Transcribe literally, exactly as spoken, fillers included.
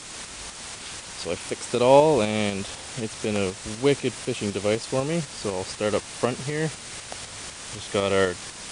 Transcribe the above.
So I fixed it all, and it's been a wicked fishing device for me. So I'll start up front here. Just got our